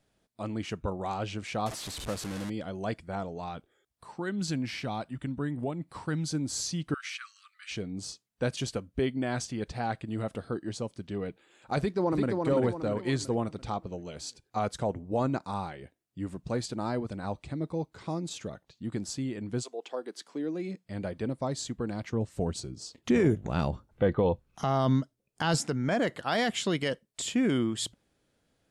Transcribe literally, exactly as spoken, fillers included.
unleash a barrage of shots to suppress an enemy. I like that a lot. Crimson Shot, you can bring one Crimson Seeker shell on missions. That's just a big, nasty attack, and you have to hurt yourself to do it. I think the one I'm going to go with, though, is the one at the top of the list. Uh, it's called One Eye. You've replaced an eye with an alchemical construct. You can see invisible targets clearly and identify supernatural forces. Dude. Wow. Very cool. Um, as the medic, I actually get two